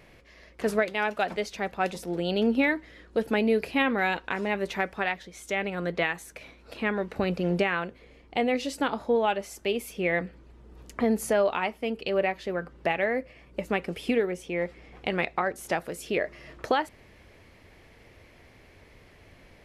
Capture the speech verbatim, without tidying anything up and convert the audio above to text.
because right now I've got this tripod just leaning here. With my new camera, I'm gonna have the tripod actually standing on the desk, camera pointing down, and there's just not a whole lot of space here. And so I think it would actually work better if my computer was here and my art stuff was here. Plus,